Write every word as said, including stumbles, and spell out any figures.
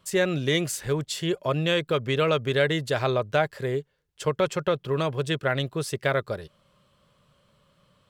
Asian ଲିଙ୍କ୍‌ସ୍ ହେଉଛି ଅନ୍ୟ ଏକ ବିରଳ ବିରାଡ଼ି ଯାହା ଲଦ୍ଦାଖ୍‌ରେ ଛୋଟ ଛୋଟ ତୃଣଭୋଜୀ ପ୍ରାଣୀଙ୍କୁ ଶିକାର କରେ ।